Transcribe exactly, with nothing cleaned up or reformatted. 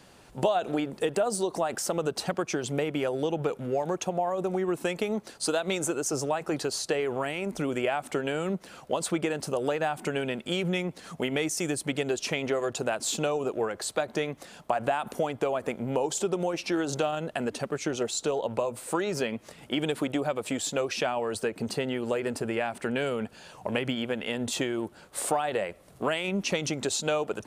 But we, it does look like some of the temperatures may be a little bit warmer tomorrow than we were thinking. So that means that this is likely to stay rain through the afternoon. Once we get into the late afternoon and evening, we may see this begin to change over to that snow that we're expecting. By that point, though, I think most of the moisture is done and the temperatures are still above freezing, even if we do have a few snow showers that continue late into the afternoon or maybe even into Friday. Rain changing to snow, but the